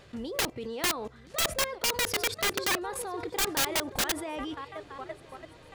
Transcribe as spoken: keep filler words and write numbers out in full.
Minha opinião? Mas não é como se os estúdios de animação que trabalham com a Z E G